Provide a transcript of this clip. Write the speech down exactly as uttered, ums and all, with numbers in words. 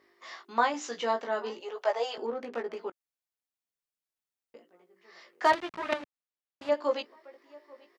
My சுஜாத்ராவில் இருப்பதை உறுதிப்படுத்திக் கொண்டார். கல்விக்கூட கோவிட்